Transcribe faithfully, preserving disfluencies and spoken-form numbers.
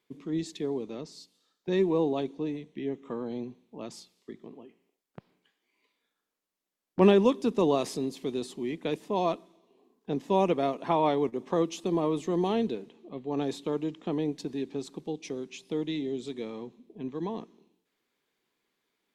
priest here with us, they will likely be occurring less frequently. When I looked at the lessons for this week, I thought and thought about how I would approach them. I was reminded of when I started coming to the Episcopal Church thirty years ago in Vermont.